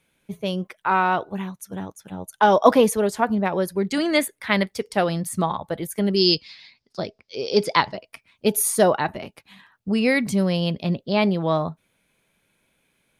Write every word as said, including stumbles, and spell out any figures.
I think, uh, what else? What else? What else? Oh, okay. So what I was talking about was we're doing this kind of tiptoeing small, but it's going to be like, it's epic. It's so epic. We are doing an annual